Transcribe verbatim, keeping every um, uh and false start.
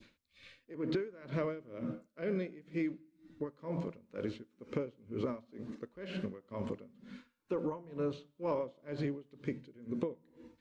It would do that, however, only if he were confident, that is, if the person who was asking the question were confident, that Romulus was as he was depicted in the book.